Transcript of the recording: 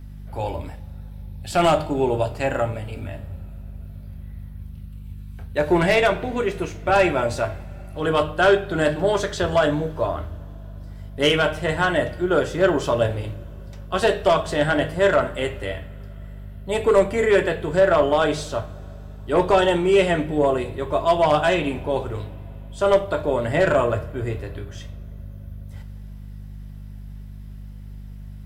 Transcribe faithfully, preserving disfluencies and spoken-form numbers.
kolme. Sanat kuuluvat Herramme nimeen. Ja kun heidän puhdistuspäivänsä olivat täyttyneet Mooseksen lain mukaan, veivät he hänet ylös Jerusalemiin, asettaakseen hänet Herran eteen. Niin kuin on kirjoitettu Herran laissa, jokainen miehen puoli, joka avaa äidin kohdun, sanottakoon Herralle pyhitetyksi.